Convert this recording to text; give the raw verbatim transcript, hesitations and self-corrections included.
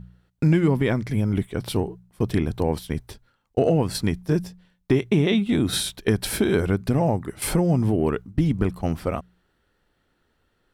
Nu har vi äntligen lyckats få till ett avsnitt. Och avsnittet, det är just ett föredrag från vår bibelkonferens.